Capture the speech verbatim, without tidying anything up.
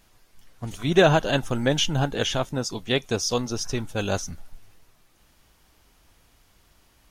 Und wieder hat ein von Menschenhand erschaffenes Objekt das Sonnensystem verlassen.